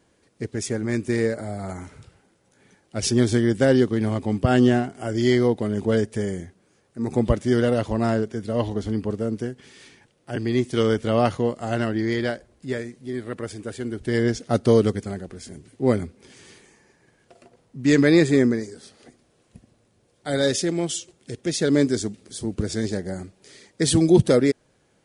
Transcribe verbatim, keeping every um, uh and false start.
especialmente a, al señor secretario que hoy nos acompaña, a Diego, con el cual este, hemos compartido largas jornadas de, de trabajo que son importantes, al ministro de Trabajo, a Ana Olivera, y, a, y en representación de ustedes, a todos los que están acá presentes. Bueno, bienvenidos y bienvenidos. Agradecemos especialmente su, su presencia acá. Es un gusto abrir